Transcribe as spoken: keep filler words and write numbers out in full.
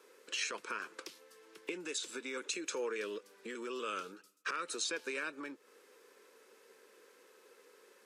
Shop app. In this video tutorial, you will learn how to set the admin